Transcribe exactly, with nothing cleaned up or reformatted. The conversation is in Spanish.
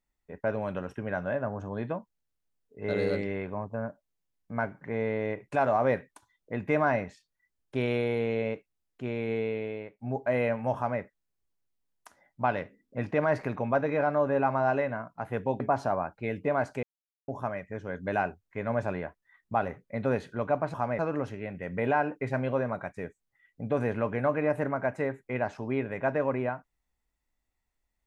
Espérate un momento, lo estoy mirando, ¿eh? Dame un segundito. Dale, dale. Eh, ¿cómo te- Mac- eh, claro, a ver, el tema es que, que Mu- eh, Mohamed, vale, el tema es que el combate que ganó de la Madalena hace poco, ¿qué pasaba? Que el tema es que Mohamed, eso es, Belal, que no me salía. Vale, entonces lo que ha pasado Mohamed, es lo siguiente, Belal es amigo de Makachev. Entonces, lo que no quería hacer Makachev era subir de categoría